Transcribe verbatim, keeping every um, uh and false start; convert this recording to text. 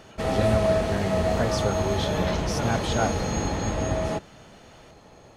Genoa during the Price Revolution is a snapshot